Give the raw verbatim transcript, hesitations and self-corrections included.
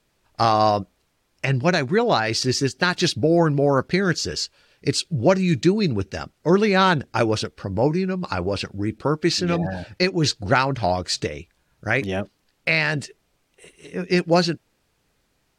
Uh, and what I realized is it's not just more and more appearances. It's what are you doing with them? Early on, I wasn't promoting them. I wasn't repurposing yeah. them. It was Groundhog's Day, right? Yep. And it, it wasn't